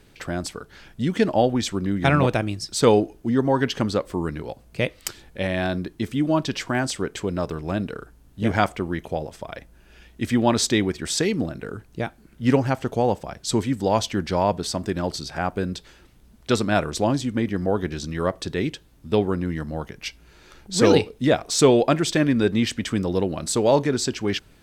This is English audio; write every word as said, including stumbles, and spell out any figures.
transfer. You can always renew your I don't know mor- what that means. So your mortgage comes up for renewal. Okay. And if you want to transfer it to another lender, you yeah. have to requalify. If you want to stay with your same lender, yeah. you don't have to qualify. So if you've lost your job, if something else has happened, doesn't matter. As long as you've made your mortgages and you're up to date, they'll renew your mortgage. So, really? Yeah. So understanding the niche between the little ones. So I'll get a situation